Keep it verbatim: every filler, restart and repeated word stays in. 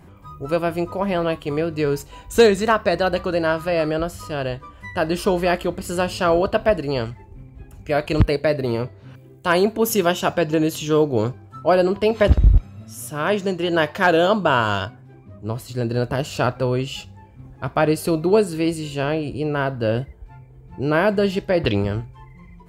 O véio vai vir correndo aqui, meu Deus. Vocês viram a pedrada que eu dei na véia, minha nossa senhora. Tá, deixa eu ver aqui, eu preciso achar outra pedrinha. Pior que não tem pedrinha. Tá impossível achar pedrinha nesse jogo. Olha, não tem pedra. Sai, Slendrina, caramba. Nossa, Slendrina tá chata hoje. Apareceu duas vezes já e, e nada. Nada de pedrinha.